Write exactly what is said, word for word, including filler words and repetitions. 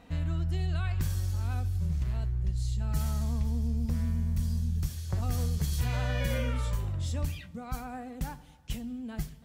Little delight, I forgot the sound of the stars so bright I cannot